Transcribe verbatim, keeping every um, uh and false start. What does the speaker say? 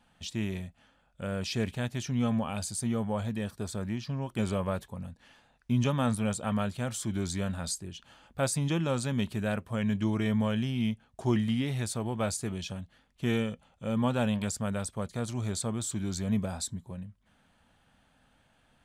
رشته شرکتشون یا مؤسسه یا واحد اقتصادیشون رو قضاوت کنن. اینجا منظور از عملکرد سود و زیان هستش. پس اینجا لازمه که در پایان دوره مالی کلیه حسابا بسته بشن که ما در این قسمت از پادکست رو حساب سود و زیانی بحث میکنیم.